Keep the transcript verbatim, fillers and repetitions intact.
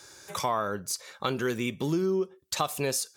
cards under the blue toughness